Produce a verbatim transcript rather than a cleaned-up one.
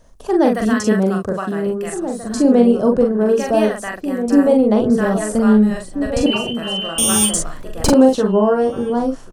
Can there be too many perfumes, too many open rosebuds, too many nightingales singing, too, too much aurora in life?